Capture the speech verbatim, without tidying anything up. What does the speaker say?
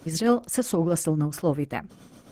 Израел се согласил на условите.